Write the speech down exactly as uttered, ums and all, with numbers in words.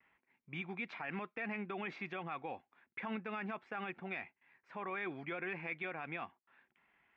미국이 잘못된 행동을 시정하고 평등한 협상을 통해 서로의 우려를 해결하며